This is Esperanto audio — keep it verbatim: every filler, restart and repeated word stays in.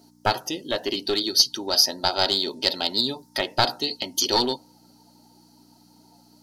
Parte la teritorio situas en Bavario, Germanio kaj parte en Tirolo.